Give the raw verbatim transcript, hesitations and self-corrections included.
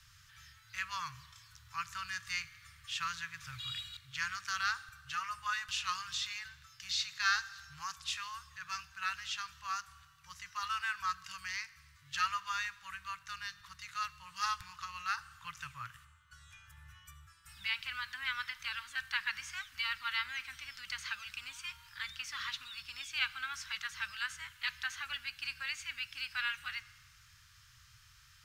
এবং অর্থনৈতিক সহযোগিতা করি, যেন তারা জলবায়ু সহনশীল কৃষিকাজ, মৎস্য এবং প্রাণী সম্পদ প্রতিপালনের মাধ্যমে জলবায়ু পরিবর্তনের ক্ষতিকর প্রভাব মোকাবেলা করতে পারে। ব্যাংকের মাধ্যমে আমাদের তেরো হাজার টাকা দিছে, দেওয়ার পরে আমি ওইখান থেকে দুইটা ছাগল কিনেছি আর কিছু হাঁস মুরগি কিনেছি। এখন আমার ছয়টা ছাগল আছে। একটা ছাগল বিক্রি করেছি, বিক্রি করার পরে